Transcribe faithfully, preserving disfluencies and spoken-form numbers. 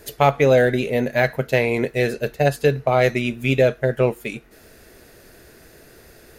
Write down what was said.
Its popularity in Aquitaine is attested by the Vita per Dolfi.